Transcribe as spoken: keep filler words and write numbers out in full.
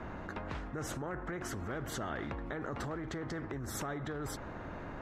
The SmartPrex website and authoritative insiders